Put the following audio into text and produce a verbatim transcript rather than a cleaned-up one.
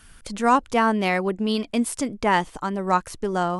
To drop down there would mean instant death on the rocks below.